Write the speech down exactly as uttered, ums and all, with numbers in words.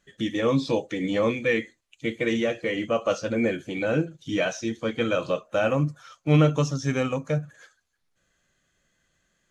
pidieron su opinión de qué creía que iba a pasar en el final y así fue que le adaptaron. Una cosa así de loca.